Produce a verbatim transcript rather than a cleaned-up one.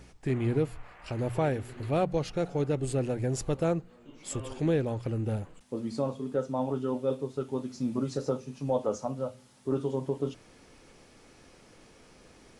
Temirov, Hanafayev va boshqa qoidabuzarlarga nisbatan sud hukmi e'lon qilindi. O'zbekiston Respublikasi Ma'muriy javobgarlik to'g'risidagi kodeksining bir yuz sakson uchinchi moddasi hamda bir yuz to'qson to'rtinchi